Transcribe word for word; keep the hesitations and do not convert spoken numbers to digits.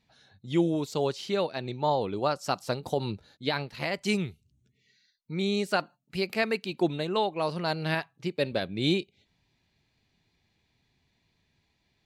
You Social Animal หรือว่าสัตว์สังคมอย่างแท้จริงมีสัตว์เพียงแค่ไม่กี่กลุ่มในโลกเราเท่านั้นฮะที่เป็นแบบนี้